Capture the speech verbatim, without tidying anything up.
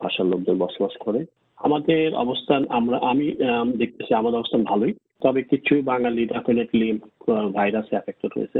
ভাষার লোকজন বসবাস করে। আমাদের অবস্থান আমরা আমি দেখতেছি আমাদের অবস্থান ভালোই, তবে কিছু বাঙালি ডেফিনেটলি ভাইরাসে এফেক্টেড হয়েছে।